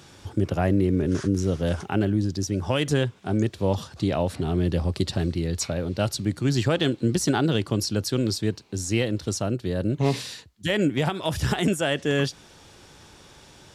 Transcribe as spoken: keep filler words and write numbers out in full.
mit reinnehmen in unsere Analyse. Deswegen heute am Mittwoch die Aufnahme der Hockey Time D L zwei. Und dazu begrüße ich heute ein bisschen andere Konstellationen. Es wird sehr interessant werden. Hm. Denn wir haben auf der einen Seite